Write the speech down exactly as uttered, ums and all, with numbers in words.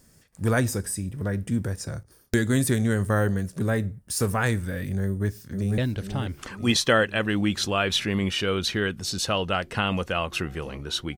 Will I succeed? Will I do better? We're going to a new environment. Will I survive there, you know, with the end of time? We start every week's live streaming shows here at this is hell dot com with Alex revealing this week.